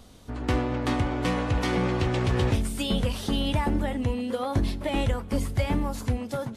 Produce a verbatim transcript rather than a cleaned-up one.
Sigue girando el mundo, pero que estemos juntos.